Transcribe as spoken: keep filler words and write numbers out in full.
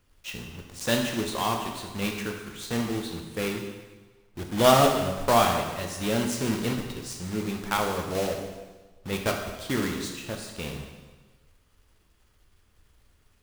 with the sensuous objects of nature for symbols and faith, with love and pride as the unseen impetus and moving power of all, make up the curious chess game.